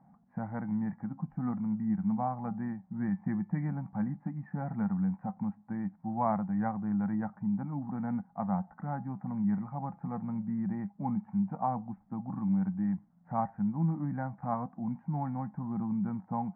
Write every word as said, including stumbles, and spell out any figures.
Şäheriň merkezi köçelerinden birini baglady we sebite gelen polisiýa işgärleri bilen çakmysty. Bu barada ýagdaýlary ýakyndan öwrenen Azatlyk radiosynyň yerli habarçylarynyň biri on üçinji awgustda gurrun berdi. Çarşamba günü öýlen saat on üç nol nol töwereginden soň